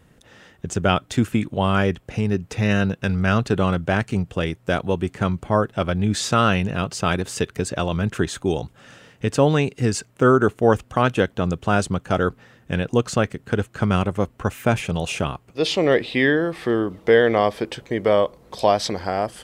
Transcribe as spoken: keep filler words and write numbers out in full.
It's about two feet wide, painted tan, and mounted on a backing plate that will become part of a new sign outside of Sitka's elementary school. It's only his third or fourth project on the plasma cutter, and it looks like it could have come out of a professional shop. This one right here for Baranoff, it took me about a class and a half